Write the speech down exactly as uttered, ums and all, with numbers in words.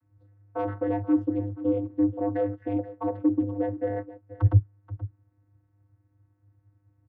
Entre la possibilité de convertir entre une nouvelle